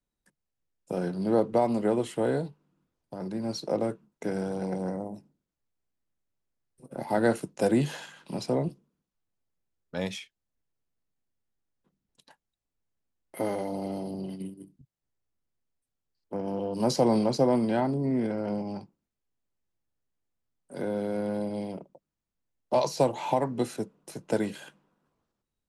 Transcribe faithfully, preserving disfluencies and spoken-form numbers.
طيب نبعد بقى عن الرياضة شوية. خليني أسألك آه، حاجة في التاريخ مثلا. ماشي. آه، آه، مثلا مثلا يعني آه، آه، أقصر حرب في في التاريخ.